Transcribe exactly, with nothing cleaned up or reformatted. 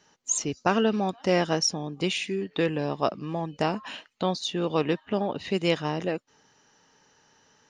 Ces parlementaires sont déchus de leur mandat tant sur le plan fédéral